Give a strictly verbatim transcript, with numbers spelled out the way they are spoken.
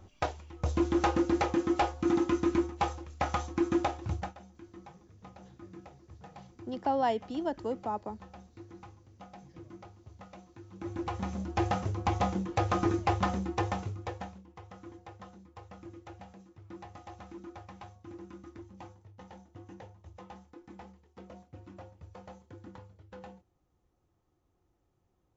Николай Пиво твой папа.